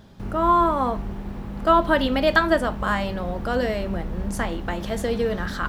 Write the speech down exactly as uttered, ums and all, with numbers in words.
ก็ก็พอดีไม่ได้ตั้งใจจะไปเนอะก็เลยเหมือนใส่ไปแค่เสื้อยืดนะคะ